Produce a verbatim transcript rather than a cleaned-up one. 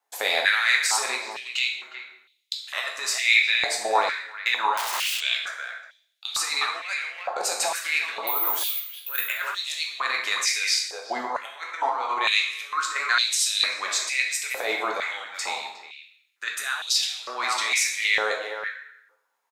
fan, and I am sitting looking at this game the next morning in retrospect. I'm saying, you know what? It's a tough game to lose, but everything went against us. We were on the road in a Thursday night setting, which tends to favor the home team. The Dallas Cowboys, Jason Garrett,